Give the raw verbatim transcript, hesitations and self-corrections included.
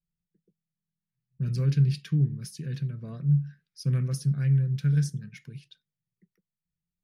Man sollte nicht tun, was die Eltern erwarten, sondern was den eigenen Interessen entspricht.